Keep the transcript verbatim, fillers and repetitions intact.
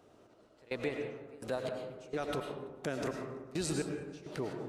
Trebuie dat pentru vizul de principiu.